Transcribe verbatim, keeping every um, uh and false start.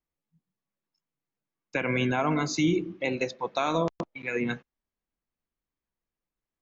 Terminaron así el despotado y la dinastía.